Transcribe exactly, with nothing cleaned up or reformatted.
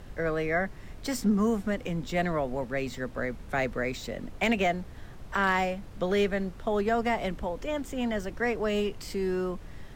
earlier, just movement in general will raise your vibration. And again, I believe in pole yoga and pole dancing as a great way to